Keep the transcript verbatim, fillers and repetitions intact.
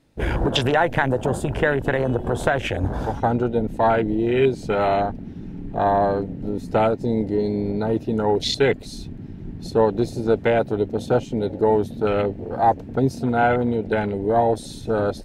which is the icon that you'll see carried today in the procession. one hundred five years, uh, uh, starting in nineteen oh six. So this is a part of the procession that goes uh, up Princeton Avenue, then Wells uh,